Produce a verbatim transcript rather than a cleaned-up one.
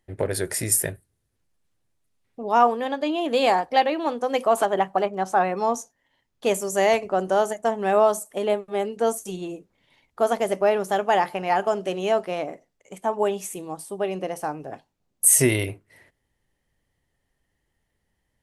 por eso existen. Wow, no, no tenía idea. Claro, hay un montón de cosas de las cuales no sabemos que suceden con todos estos nuevos elementos y cosas que se pueden usar para generar contenido que están buenísimos, súper interesante. Sí.